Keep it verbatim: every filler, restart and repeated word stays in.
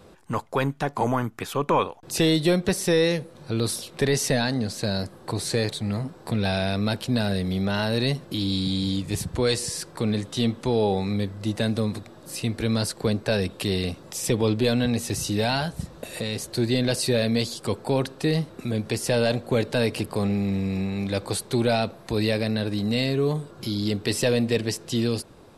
nos cuenta cómo empezó todo. Sí, yo empecé a los trece años a coser, ¿no? Con la máquina de mi madre, y después con el tiempo me di dando siempre más cuenta de que se volvía una necesidad. Eh, estudié en la Ciudad de México corte, me empecé a dar cuenta de que con la costura podía ganar dinero y empecé a vender vestidos